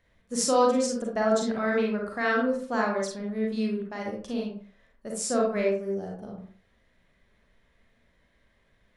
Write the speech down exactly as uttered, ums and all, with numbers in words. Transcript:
The soldiers of the Belgian army were crowned with flowers when reviewed by the king that so bravely led them.